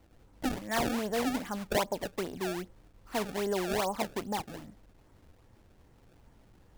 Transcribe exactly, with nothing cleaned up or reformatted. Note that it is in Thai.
หน้านี้ก็ยังทำตัวปกติดีใครจะไปรู้ว่าเขาคิดแบบนั้น